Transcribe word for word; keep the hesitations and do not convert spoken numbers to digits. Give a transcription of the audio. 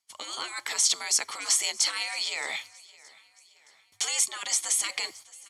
all our customers across the entire year. Please notice the second